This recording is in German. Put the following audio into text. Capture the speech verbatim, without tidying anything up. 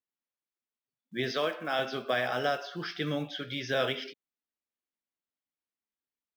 Wir sollten also bei aller Zustimmung zu dieser Richtlinie